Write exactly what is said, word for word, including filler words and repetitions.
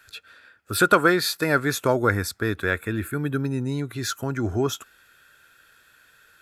Você talvez tenha visto algo a respeito, é aquele filme do menininho que esconde o rosto